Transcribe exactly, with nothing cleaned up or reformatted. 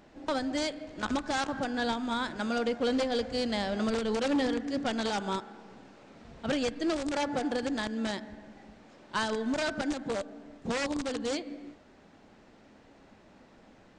வந்து நமக்காக பண்ணலாமா, நம்மளுடைய குழந்தைகளுக்கு நம்மளுடைய உறவினர்களுக்கு பண்ணலாமா, அப்புறம் எத்தனை உம்ரா பண்ணுறது நன்மை, உம்ரா பண்ண போ போகும் பொழுது